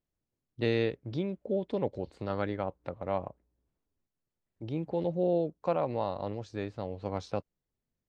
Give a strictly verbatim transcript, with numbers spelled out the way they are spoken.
で、銀行とのこう、つながりがあったから、銀行の方から、まあ、あの、もし税理士さんをお探しだっ